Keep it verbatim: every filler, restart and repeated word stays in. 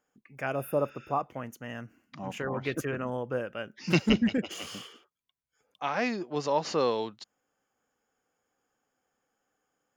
Gotta set up the plot points, man. I'm oh, sure we'll get to it in a little bit, but I was also